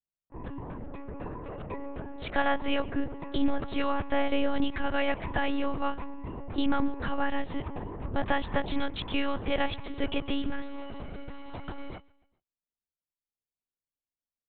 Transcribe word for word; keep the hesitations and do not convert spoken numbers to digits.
力強く命を与えるように輝く太陽は、今も変わらず、私たちの地球を照らし続けています。